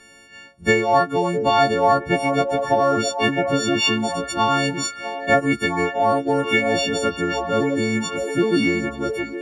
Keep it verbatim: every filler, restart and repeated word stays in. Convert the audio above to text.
They are going by, they are picking up the cars in the position of the times. Everything they are working is just that they're affiliated with it.